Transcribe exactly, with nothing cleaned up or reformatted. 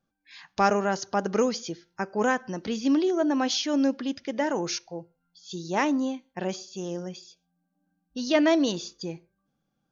Пару раз подбросив, аккуратно приземлила на мощенную плиткой дорожку. Сияние рассеялось. И я на месте.